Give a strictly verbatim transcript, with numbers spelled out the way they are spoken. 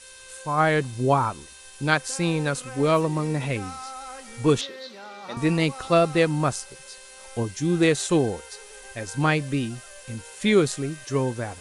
fired wildly, not seeing us well among the haze, bushes, and then they clubbed their muskets or drew their swords, as might be, and furiously drove at us.